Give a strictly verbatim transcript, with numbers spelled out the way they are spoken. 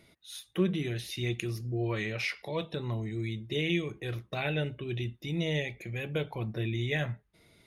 Studijos siekis buvo ieškoti naujų idėjų ir talentų rytinėje Kvebeko dalyje.